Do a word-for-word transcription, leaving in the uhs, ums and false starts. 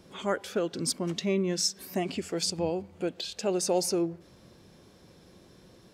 heartfelt and spontaneous thank you, first of all, but tell us also